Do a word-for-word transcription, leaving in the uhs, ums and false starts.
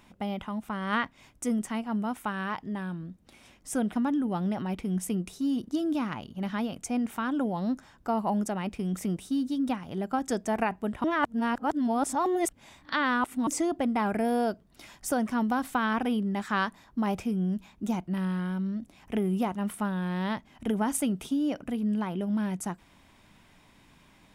ไปในท้องฟ้าจึงใช้คำว่าฟ้านำส่วนคำว่าหลวงเนี่ยหมายถึงสิ่งที่ยิ่งใหญ่นะคะอย่างเช่นฟ้าหลวงก็คงจะหมายถึงสิ่งที่ยิ่งใหญ่แล้วก็จุดจรัสบนท้องอากาศก็มัวซ้อมอาชื่อเป็นดาวฤกษ์ส่วนคำว่าฟ้ารินนะคะหมายถึงหยาดน้ำหรือหยาดน้ำฟ้าหรือว่าสิ่งที่รินไหลลงมาจาก